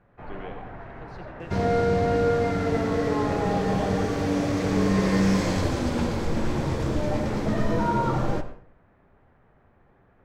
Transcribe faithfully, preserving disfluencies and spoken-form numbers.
Do it.